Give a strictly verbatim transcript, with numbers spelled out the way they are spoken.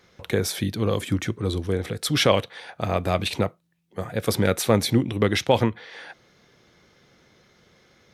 Podcast-Feed oder auf YouTube oder so, wo ihr vielleicht zuschaut. Äh, da habe ich knapp ja, etwas mehr als zwanzig Minuten drüber gesprochen.